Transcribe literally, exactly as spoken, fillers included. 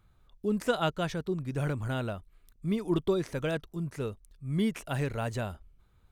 उंच आकाशातून गिधाड म्हणाला, मी उडतोय सगळ्यात उंच, मीच आहे राजा.